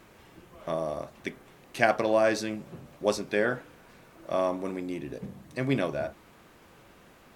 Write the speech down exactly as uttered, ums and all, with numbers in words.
uh, the capitalizing wasn't there um, when we needed it. And we know that.